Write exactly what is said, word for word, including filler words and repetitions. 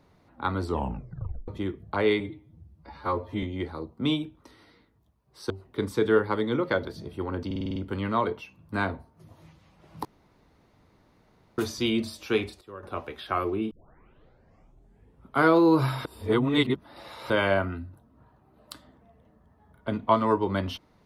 Amazon. Help you, I help you, you help me. So consider having a look at it if you want to deepen your knowledge. Now, proceed straight to our topic, shall we? I'll um, an honorable mention